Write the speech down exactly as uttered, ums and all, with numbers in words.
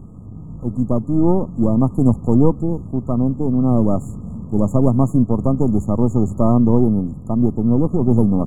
equitativo y además que nos coloque justamente en una de las, de las áreas más importantes del desarrollo que se está dando hoy en el cambio tecnológico, que es la innovación.